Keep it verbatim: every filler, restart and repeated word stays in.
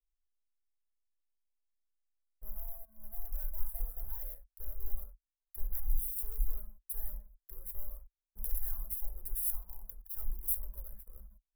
嗯，那那那好可爱耶！对，我对，那你所以说在比如说，你最想养的宠物就是小猫，对吧？相比于小狗来说的话。